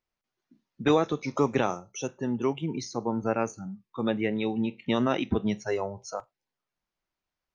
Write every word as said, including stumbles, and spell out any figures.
"Była to tylko gra, przed tym drugim i sobą zarazem, komedia nieunikniona i podniecająca."